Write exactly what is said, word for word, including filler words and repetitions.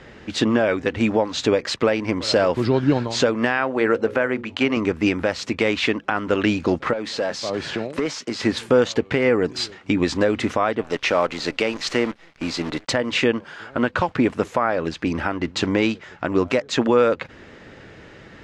to know that he wants to explain himself. So now we're at the very beginning of the investigation and the legal process. This is his first appearance. He was notified of the charges against him. He's in detention, and a copy of the file has been handed to me, and we'll get to work.